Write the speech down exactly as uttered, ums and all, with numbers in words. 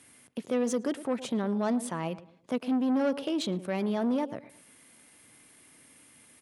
If there is a good fortune on one side, there can be no occasion for any on the other.